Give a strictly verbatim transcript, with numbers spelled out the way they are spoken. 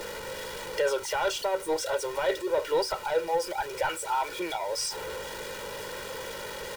Der Sozialstaat wuchs also weit über bloße Almosen an die ganz Armen hinaus.